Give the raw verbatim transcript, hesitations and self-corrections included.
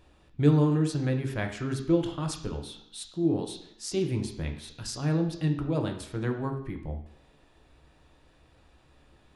Mill owners and manufacturers build hospitals, schools, savings banks, asylums, and dwellings for their workpeople.